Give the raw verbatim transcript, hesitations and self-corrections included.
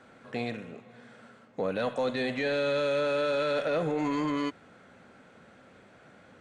ولقد جاءهم